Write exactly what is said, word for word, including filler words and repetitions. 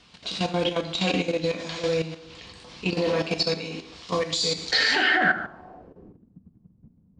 Just have her job, totally going to do it for Halloween, even though my kids won't eat orange soup.